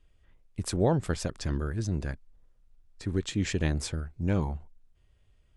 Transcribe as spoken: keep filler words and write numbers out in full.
"It's warm for September, isn't it?" To which you should answer, "No."